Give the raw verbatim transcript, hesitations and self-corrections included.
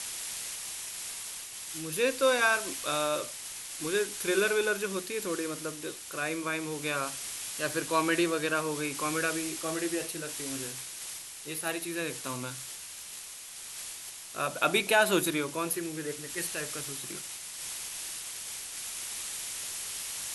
मुझे तो यार आ, मुझे थ्रिलर विलर जो होती है थोड़ी, मतलब क्राइम वाइम हो गया या फिर कॉमेडी वगैरह हो गई, कॉमेडी भी कॉमेडी भी अच्छी लगती है मुझे। ये सारी चीज़ें देखता हूँ मैं। अब अभी क्या सोच रही हो, कौन सी मूवी देखने, किस टाइप का सोच रही हो?